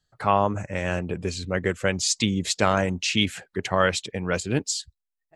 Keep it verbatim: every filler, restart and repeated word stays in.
com, and this is my good friend Steve Stein, chief guitarist in residence.